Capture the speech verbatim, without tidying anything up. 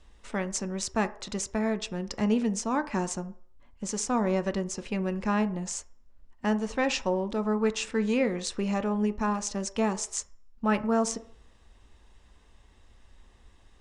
Deference and respect to disparagement and even sarcasm is a sorry evidence of human kindness, and the threshold over which for years we had only passed as guests might well